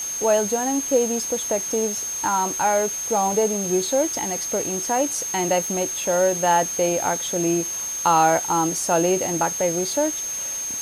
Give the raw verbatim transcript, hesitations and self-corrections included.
While John and Katie's perspectives um, are grounded in research and expert insights, and I've made sure that they actually are um, solid and backed by research,